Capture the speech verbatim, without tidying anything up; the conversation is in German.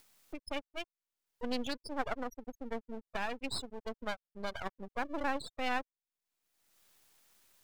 tatsächlich. Und den Jutsu hat auch noch so ein bisschen das Nostalgische, wo dass man dann auch eine Samurai-Schwert